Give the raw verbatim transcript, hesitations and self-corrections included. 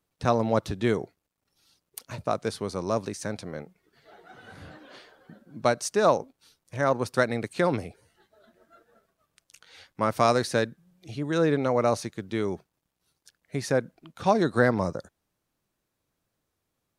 tell them what to do. I thought this was a lovely sentiment. But still, Harold was threatening to kill me. My father said he really didn't know what else he could do. He said, call your grandmother.